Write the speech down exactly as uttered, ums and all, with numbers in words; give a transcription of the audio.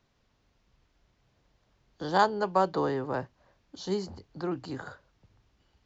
жанна бадоева жизнь других